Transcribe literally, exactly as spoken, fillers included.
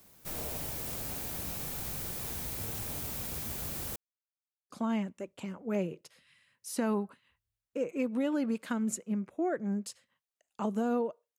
Client that can't wait. So it, it really becomes important, although